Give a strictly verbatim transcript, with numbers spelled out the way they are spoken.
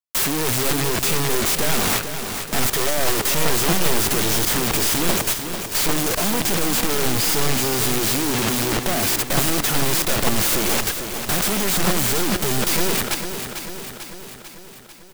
fear of letting your teammates down. After all, a team is only as good as its weakest link. So you owe it to those wearing the same jersey as you to be your best every time you step on the field. That's why there's no vote in the team.